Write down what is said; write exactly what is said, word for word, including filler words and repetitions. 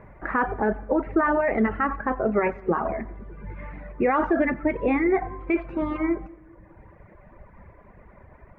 cup of oat flour and a half cup of rice flour. You're also going to put in fifteen